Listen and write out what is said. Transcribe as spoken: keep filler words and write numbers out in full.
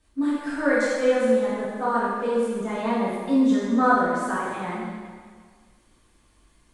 My courage fails me at the thought of facing Diana's injured mother, sighed Anne.